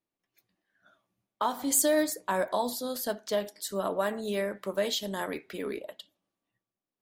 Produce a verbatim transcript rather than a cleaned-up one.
Officers are also subject to a one-year probationary period.